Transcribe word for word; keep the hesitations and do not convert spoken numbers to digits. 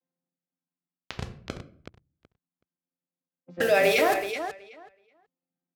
¿Lo haría?